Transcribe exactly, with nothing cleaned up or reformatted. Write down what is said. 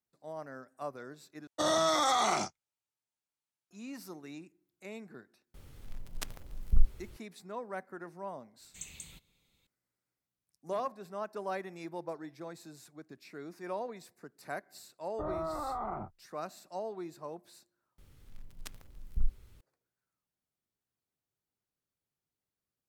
honor others. It is ah! easily angered. It keeps no record of wrongs. Love does not delight in evil, but rejoices with the truth. It always protects, always ah! trusts, always hopes.